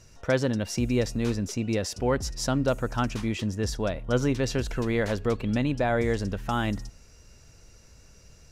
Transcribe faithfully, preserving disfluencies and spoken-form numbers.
president of C B S News and C B S Sports, summed up her contributions this way: Lesley Visser's career has broken many barriers and defined